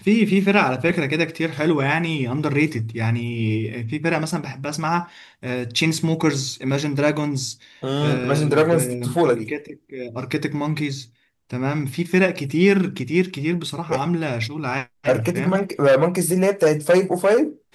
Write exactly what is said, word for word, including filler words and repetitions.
في في فرق على فكره كده كتير حلوه، يعني اندر ريتد. يعني في فرق مثلا بحب اسمعها، تشين سموكرز، Imagine دراجونز، امم Imagine Dragons دي الطفوله دي. اركيتك اركيتك مونكيز. تمام. في فرق كتير كتير كتير بصراحه عامله شغل عالي، اركتيك فاهم. مانك مانكيز دي اللي هي بتاعت خمسة صفر خمسة.